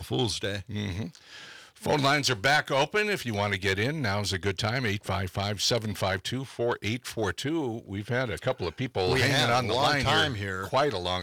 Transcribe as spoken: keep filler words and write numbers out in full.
Fool's Day. Mm-hmm. Phone lines are back open. If you want to get in, now's a good time. eight five five, seven five two, four eight four two. We've had a couple of people we hanging on the line time here. here. Quite a long